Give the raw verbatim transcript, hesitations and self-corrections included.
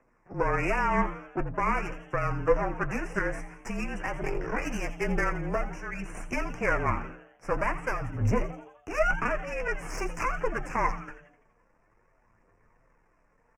L'Oreal would buy it from the home producers to use as an ingredient in their luxury skincare line. So that sounds legit. Yeah, I mean, it's, she's talking the talk.